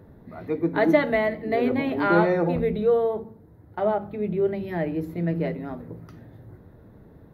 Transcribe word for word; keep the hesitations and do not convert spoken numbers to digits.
अच्छा मैं नहीं नहीं आपकी वीडियो अब आपकी वीडियो नहीं आ रही है इसलिए मैं कह रही हूँ आपको।